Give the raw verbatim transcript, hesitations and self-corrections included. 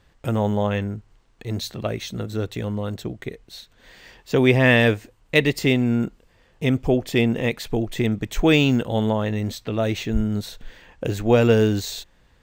an online installation of Xerte Online toolkits. So we have editing, importing, exporting between online installations, as well as